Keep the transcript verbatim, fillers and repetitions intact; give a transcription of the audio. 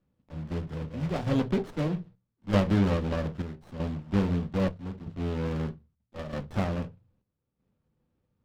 You got hella picks, though. Yeah, I do have a lot of picks. I'm going with Duck, looking for uh, talent.